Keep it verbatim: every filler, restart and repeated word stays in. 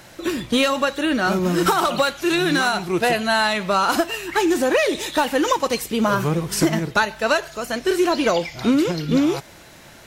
Eu bătrână? Ah, bătrână! Pe naiba! Hai, Năzărâli, că altfel nu mă pot exprima. Vă rog să merg. Parcă văd că o să întârzi la birou.